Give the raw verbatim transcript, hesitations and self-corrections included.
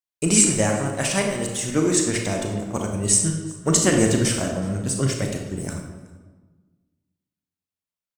In diesen Werken erscheinen eine psychologische Gestaltung der Protagonisten und detaillierte Beschreibungen des Unspektakulären.